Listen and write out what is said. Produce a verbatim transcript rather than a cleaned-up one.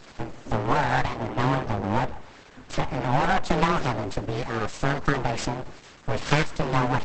the Word and the knowing the Lord. So in order to know Him and to be our firm foundation, we have to know what